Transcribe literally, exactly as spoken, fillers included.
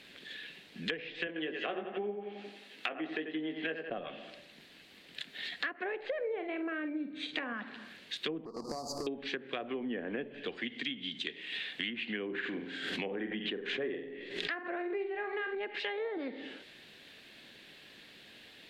Drž se mě za ruku, aby se ti nic nestalo. A proč se mě nemá nic stát? S touto otázkou překvapilo mě hned to chytrý dítě. Víš, Miloušu, mohli by tě přejet. A proč by zrovna mě přejeli?